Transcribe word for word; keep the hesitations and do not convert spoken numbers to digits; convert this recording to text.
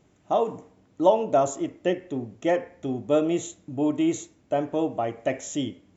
how long does it take to get to Burmese Buddhist Temple by taxi